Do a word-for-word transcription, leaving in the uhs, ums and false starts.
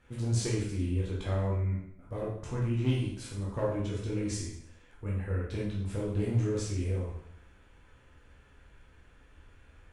in safety at a town about twenty leagues from the cottage of De Lacy, when her attendant fell dangerously ill.